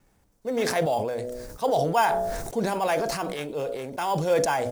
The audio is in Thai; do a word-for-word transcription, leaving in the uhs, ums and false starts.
ไม่มีใครบอกเลยเขาบอกผมว่าคุณทำอะไรก็ทำเองเออเองตามอำเภอใจ